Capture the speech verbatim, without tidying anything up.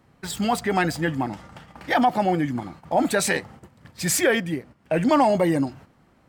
small scale miners in Jumano. Yeah, Macam on Jumano. Om Chase. She see idea. A Jumano by Yeno.